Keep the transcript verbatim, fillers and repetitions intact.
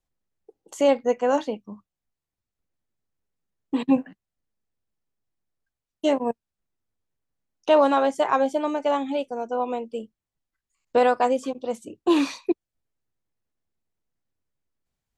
Sí, te quedó rico. Qué bueno. Qué bueno, a veces, a veces no me quedan ricos, no te voy a mentir, pero casi siempre sí.